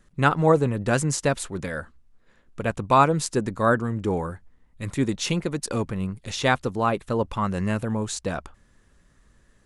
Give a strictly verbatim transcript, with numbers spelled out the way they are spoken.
Not more than a dozen steps were there, but at the bottom stood the guardroom door, and through the chink of its opening a shaft of light fell upon the nethermost step.